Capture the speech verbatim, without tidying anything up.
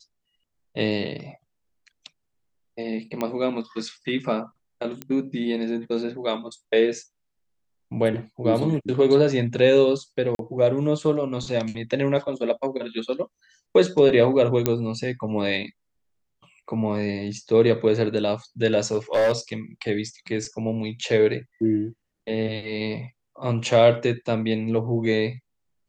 Eh, eh, ¿Qué más jugamos? Pues FIFA, Call of Duty, en ese entonces jugamos PES. Bueno, jugábamos Ujú. muchos juegos así entre dos, pero jugar uno solo, no sé, a mí tener una consola para jugar yo solo, pues podría jugar juegos, no sé, como de, como de historia, puede ser de la, de Last of Us, que, que he visto que es como muy chévere. Mm. Eh, Uncharted también lo jugué.